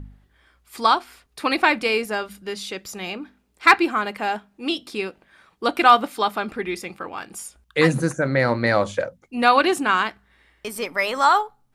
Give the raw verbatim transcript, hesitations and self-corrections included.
Fluff, twenty-five days of this ship's name. Happy Hanukkah, meet cute. Look at all the fluff I'm producing for once. Is I'm... this a male-male ship? No, it is not. Is it Raylo?